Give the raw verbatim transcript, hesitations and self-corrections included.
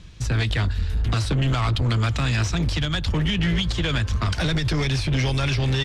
avec un, un semi-marathon le matin et un cinq kilomètres au lieu du huit kilomètres. À la météo à l'issue du journal, journée